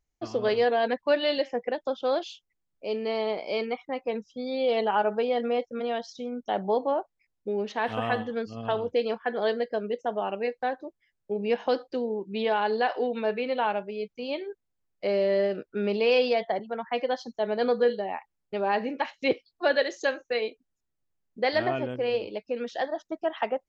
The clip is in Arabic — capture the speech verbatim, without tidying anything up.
اه. صغيرة. أنا كل اللي فاكراه طشاش إن إن إحنا كان في العربية المية تمانية وعشرين بتاع بابا، ومش عارفة حد اه. من صحابه اه. تاني وحد من قرايبنا كان بيطلع بالعربية بتاعته، وبيحطوا بيعلقوا ما بين العربيتين آه، ملاية تقريبا أو حاجة كده عشان تعمل لنا ضلة، يعني نبقى قاعدين تحت بدل الشمسية. ده اللي أنا اه. لا. فاكراه، لكن مش قادرة أفتكر حاجات